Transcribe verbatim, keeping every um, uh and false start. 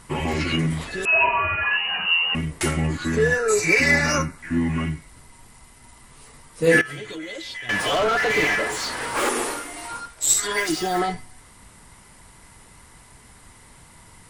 Human. Make a wish and blow out the candles. Sorry, human.